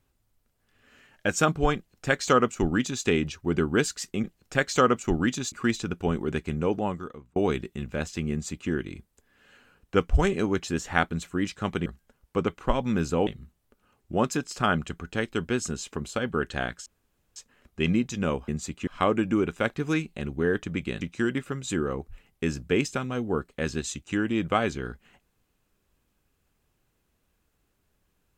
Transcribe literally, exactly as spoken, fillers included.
At some point, tech startups will reach a stage where their risks in- tech startups will reach a increase to the point where they can no longer avoid investing in security. The point at which this happens for each company, but the problem is always the same. Once it's time to protect their business from cyber attacks, they need to know how to do it effectively and where to begin. Security from Zero is based on my work as a security advisor